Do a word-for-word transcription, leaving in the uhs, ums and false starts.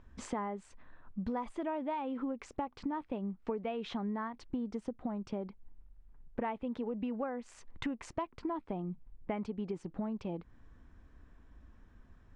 says, "Blessed are they who expect nothing, for they shall not be disappointed." But I think it would be worse to expect nothing than to be disappointed.